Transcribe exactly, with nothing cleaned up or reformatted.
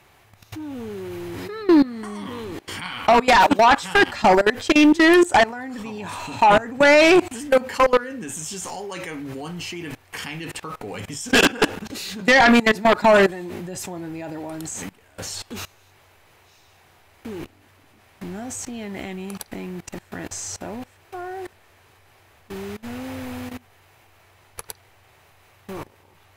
Oh yeah, watch for color changes. I learned the hard way. There's no color in this. It's just all like a one shade of kind of turquoise. There, I mean, there's more color than this one than the other ones. I guess. Hmm. I'm not seeing anything different so far. Mm-hmm. Oh.